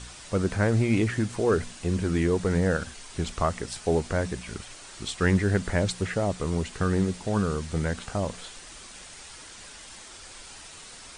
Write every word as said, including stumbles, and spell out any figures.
By the time he issued forth into the open air, his pockets full of packages, the stranger had passed the shop and was turning the corner of the next house.